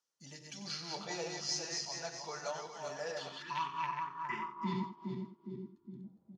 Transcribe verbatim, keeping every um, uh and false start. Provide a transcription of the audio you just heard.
Il est toujours réalisé en accolant les lettres A et I.